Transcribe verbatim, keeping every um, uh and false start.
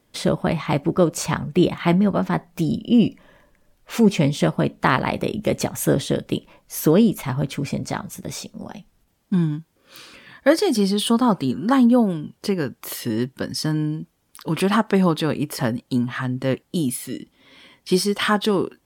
社会还不够强烈，还没有办法抵御父权社会带来的一个角色设定，所以才会出现这样子的行为。嗯，而且其实说到底，滥用这个词本身，我觉得它背后就有一层隐含的意思，其实它就